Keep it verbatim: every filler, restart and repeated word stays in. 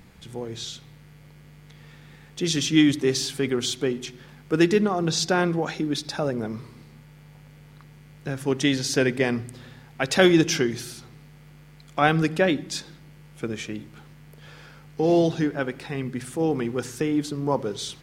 his voice. Jesus used this figure of speech, but they did not understand what he was telling them. Therefore Jesus said again, I tell you the truth. I am the gate for the sheep. All who ever came before me were thieves and robbers,